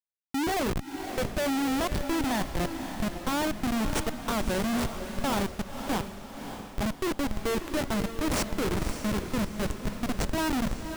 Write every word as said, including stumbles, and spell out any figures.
Note that there must remember that I use the oven by the top, and it is better on this case in the interest of the time.